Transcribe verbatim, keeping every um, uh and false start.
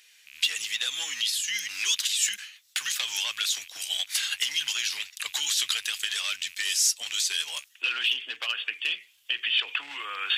Bien évidemment, une issue, une autre issue, plus favorable à son courant. Émile Bréjon, co-secrétaire fédéral du P S en Deux-Sèvres. La logique n'est pas respectée. Et puis surtout, euh,